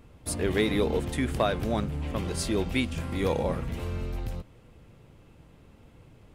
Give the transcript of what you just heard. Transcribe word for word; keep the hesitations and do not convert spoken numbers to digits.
a radial of two five one from the Seal Beach V O R.